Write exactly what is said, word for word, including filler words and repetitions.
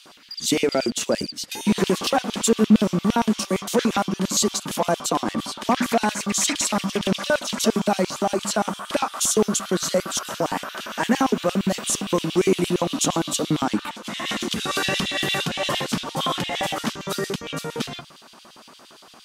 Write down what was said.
Zero tweets. You could have travelled to the moon round trip three hundred sixty-five times. one thousand six hundred thirty-two days later, Duck Sauce presents Quack, an album that took a really long time to make.